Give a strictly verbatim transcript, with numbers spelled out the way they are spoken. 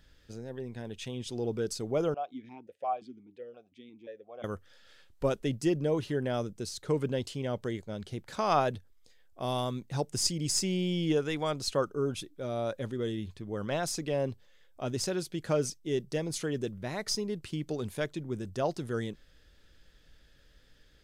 and everything kind of changed a little bit. So whether or not you've had the Pfizer, the Moderna, the J and J, the whatever, but they did note here now that this COVID nineteen outbreak on Cape Cod um, helped the C D C. Uh, they wanted to start urge uh, everybody to wear masks again. Uh, they said it's because it demonstrated that vaccinated people infected with the Delta variant